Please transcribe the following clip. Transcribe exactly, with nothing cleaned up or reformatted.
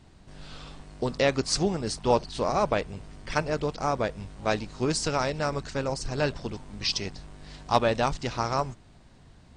und er gezwungen ist, dort zu arbeiten, kann er dort arbeiten, weil die größere Einnahmequelle aus Halal-Produkten besteht. Aber er darf die Haram